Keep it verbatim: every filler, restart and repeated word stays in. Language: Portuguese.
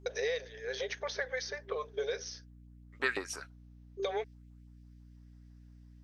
dele, a gente consegue ver isso aí tudo, beleza? Beleza. Então vamos